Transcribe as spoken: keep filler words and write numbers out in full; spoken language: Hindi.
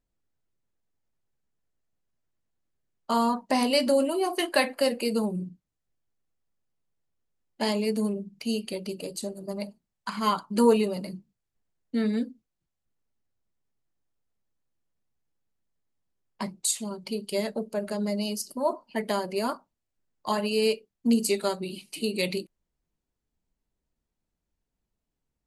अ, पहले धो लूं या फिर कट करके धो लूं? पहले धो लूं, ठीक है ठीक है, चलो मैंने, हाँ धो ली मैंने। हम्म। अच्छा ठीक है, ऊपर का मैंने इसको हटा दिया, और ये नीचे का भी, ठीक है ठीक।